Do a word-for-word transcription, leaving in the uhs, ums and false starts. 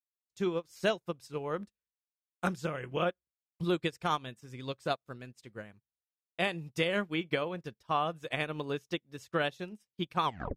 too self-absorbed. I'm sorry, what? Lucas comments as he looks up from Instagram. And dare we go into Todd's animalistic discretions? He comments.